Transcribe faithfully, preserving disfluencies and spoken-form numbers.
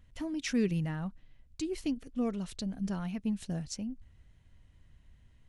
Tell me truly now, do you think that Lord Lufton and I have been flirting?"